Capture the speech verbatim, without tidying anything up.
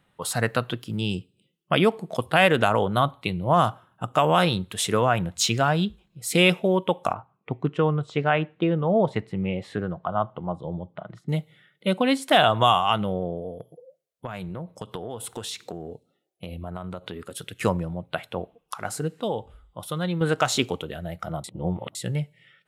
をされたときに、まあ、よく答えるだろうなっていうのは、赤ワインと白ワインの違い、製法とか特徴の違いっていうのを説明するのかなとまず思ったんですね。で、これ自体はまあ、あの、ワインのことを少しこう、えー、学んだというかちょっと興味を持った人からすると、そんなに難しいことではないかなと思うんですよね。